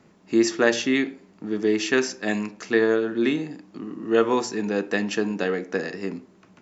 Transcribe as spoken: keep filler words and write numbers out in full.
He is flashy vivacious and clearly revels in the attention directed at him